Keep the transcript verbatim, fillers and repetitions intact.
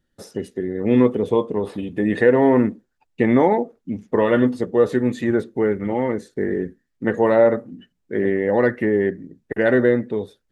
este, uno tras otro. Si te dijeron que no, probablemente se pueda hacer un sí después, ¿no? Este, mejorar, eh, ahora que crear eventos.